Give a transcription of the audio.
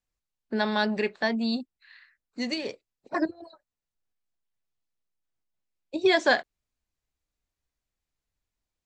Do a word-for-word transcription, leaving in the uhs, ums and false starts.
enam maghrib tadi. Jadi, aduh, iya,